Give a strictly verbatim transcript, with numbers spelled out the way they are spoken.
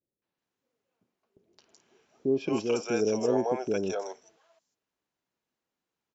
Сестры Зайцевой Роман и Татьяна.